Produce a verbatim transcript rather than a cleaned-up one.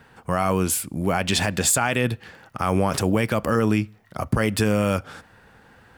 where I was, where I just had decided I want to wake up early. I prayed to